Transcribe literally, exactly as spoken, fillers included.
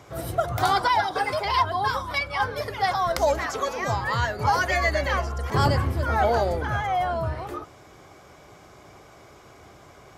맞아요. 근데 제가 너무 팬이었는데 저 어디 찍어준 거야. 아 여기. 아 네네네네 진짜. 아 네 잠시만요. 감사해요.